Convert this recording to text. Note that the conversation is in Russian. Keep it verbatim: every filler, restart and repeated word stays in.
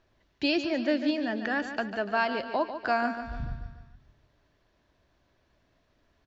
Песня «Дави на газ» отдавали okko.